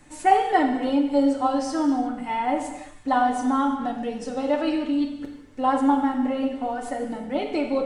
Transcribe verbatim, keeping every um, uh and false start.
Cell membrane is also known as plasma membrane. So wherever you read plasma membrane or cell membrane, they both